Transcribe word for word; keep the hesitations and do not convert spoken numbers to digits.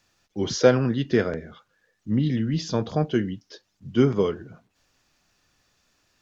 Au Salon littéraire, mille huit cent trente-huit, deux vols.